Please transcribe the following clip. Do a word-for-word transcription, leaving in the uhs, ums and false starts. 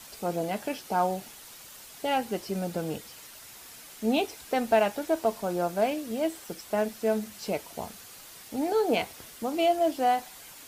tworzenia kryształów. Teraz lecimy do miedzi. Miedź w temperaturze pokojowej jest substancją ciekłą. No nie, bo wiemy, że